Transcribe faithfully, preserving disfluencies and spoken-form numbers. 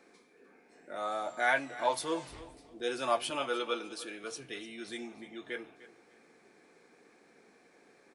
Uh, and also there is an option available in this university using, you can